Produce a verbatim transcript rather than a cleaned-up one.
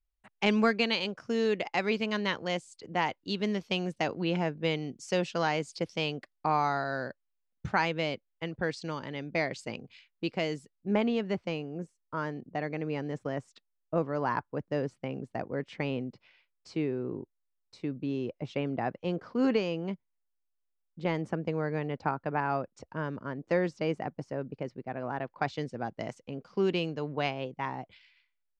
And we're going to include everything on that list, that even the things that we have been socialized to think are private and personal and embarrassing, because many of the things on that are going to be on this list overlap with those things that we're trained to to be ashamed of, including, Jen, something we're going to talk about um, on Thursday's episode, because we got a lot of questions about this, including the way that